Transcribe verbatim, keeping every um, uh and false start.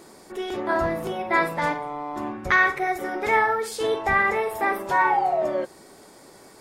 Din o zi n-a stat, a căzut rău și tare s-a spart.